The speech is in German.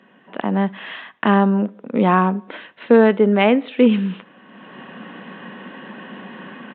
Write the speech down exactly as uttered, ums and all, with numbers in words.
eine ähm, ja für den Mainstream